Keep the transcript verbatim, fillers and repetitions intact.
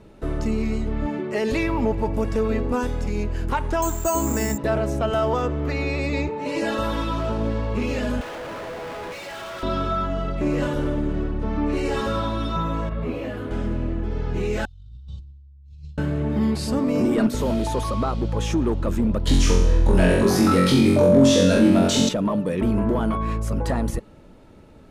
Elimu popote uipati, hata usome darasa la wapi. Yeah, yeah, yeah, yeah, yeah. Msomi ya msomi so sababu po shule ukavimba kichwa. Kuna kuzidi akili kumbusha na lima chicha mambo ya elimu bwana. Sometimes